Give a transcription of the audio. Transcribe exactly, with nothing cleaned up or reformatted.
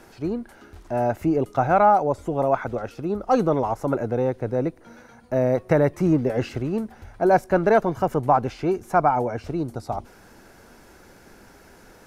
وعشرين، في القاهرة والصغرى واحد وعشرين، أيضا العاصمة الإدارية كذلك ثلاثين عشرين، الإسكندرية تنخفض بعض الشيء سبعة وعشرين تسعة عشر.